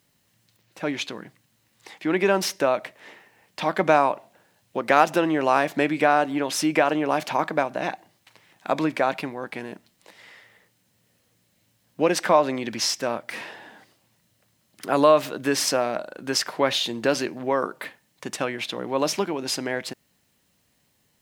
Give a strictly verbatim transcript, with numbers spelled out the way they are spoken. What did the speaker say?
Tell your story. If you want to get unstuck, talk about what God's done in your life. Maybe God, you don't see God in your life. Talk about that. I believe God can work in it. What is causing you to be stuck? I love this uh, this question. Does it work to tell your story? Well, let's look at what the Samaritan